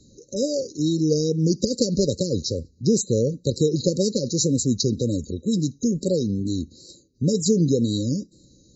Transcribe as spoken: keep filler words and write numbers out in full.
è il metà campo da calcio, giusto? Perché il campo da calcio sono sui cento metri, quindi tu prendi mezz'unghia mia,